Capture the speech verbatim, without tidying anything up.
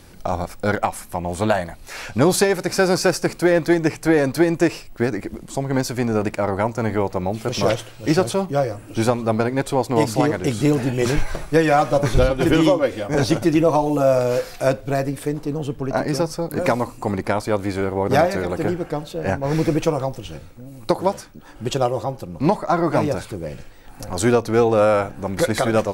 af, eraf van onze lijnen. nul zeventig zesenzestig tweeëntwintig tweeëntwintig. Ik weet, ik, sommige mensen vinden dat ik arrogant en een grote mond heb. Dat is, juist, dat is, is dat zo? Ja, ja. Dus dan, dan ben ik net zoals Noah Slangen. Dus. Ik deel die mening. Ja, ja, dat is een ziekte die, van weg, ja. een ziekte die nogal uh, uitbreiding vindt in onze politiek. Ah, is dat zo? Ja. Ik kan nog communicatieadviseur worden ja, natuurlijk. Ja, je hebt een nieuwe kans, ja. Maar we moeten een beetje arroganter zijn. Toch wat? Een beetje arroganter nog. Nog arroganter? Ja, ja, te weinig. Als u dat wil, uh, dan beslist u dat